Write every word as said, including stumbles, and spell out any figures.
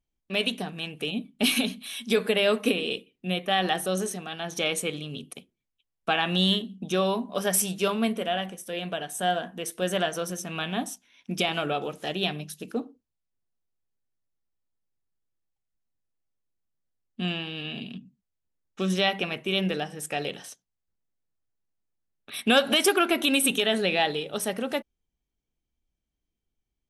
Médicamente, yo creo que neta las doce semanas ya es el límite. Para mí, yo, o sea, si yo me enterara que estoy embarazada después de las doce semanas, ya no lo abortaría, ¿me explico? Mm, pues ya que me tiren de las escaleras. No, de hecho creo que aquí ni siquiera es legal, ¿eh? O sea, creo que